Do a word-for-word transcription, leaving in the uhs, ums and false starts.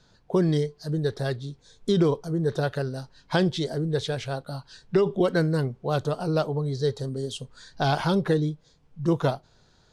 kunne abinda ta ji, ido abinda ta kalla, hanci abinda ta shaƙa, duk waɗannan wato Allah Ubangiji zai tambaye su. A hankali duka